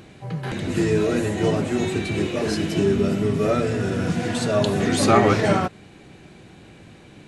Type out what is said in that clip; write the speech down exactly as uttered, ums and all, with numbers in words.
Et ouais, les deux radios en fait au départ c'était bah, Nova, euh, Pulsar, Pulsar ouais.